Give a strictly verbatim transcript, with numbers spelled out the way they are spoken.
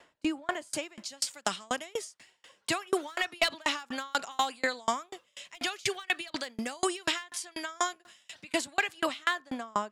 Do you want to save it just for the holidays? Don't you want to be able to have nog all year long? And don't you want to be able to know you've had some nog? Because what if you had the nog